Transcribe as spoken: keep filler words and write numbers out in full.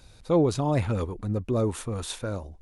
So was I, Herbert, when the blow first fell.